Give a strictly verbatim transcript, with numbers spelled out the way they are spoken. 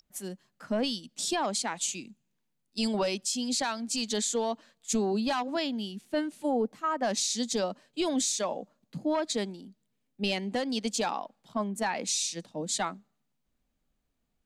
子可以跳下去，因为经上记着说，主要为你吩咐他的使者用手托着你，免得你的脚碰在石头上。